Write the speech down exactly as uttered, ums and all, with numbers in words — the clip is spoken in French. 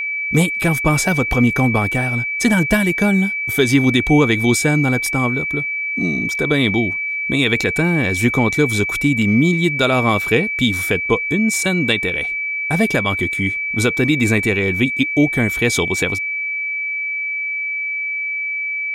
Mais quand vous pensez à votre premier compte bancaire, tu sais, dans le temps à l'école, là, vous faisiez vos dépôts avec vos scènes dans la petite enveloppe. Là. Hum, c'était bien beau. Mais avec le temps, ce vieux compte-là vous a coûté des milliers de dollars en frais, puis vous ne faites pas une scène d'intérêt. Avec la Banque Q, vous obtenez des intérêts élevés et aucun frais sur vos services.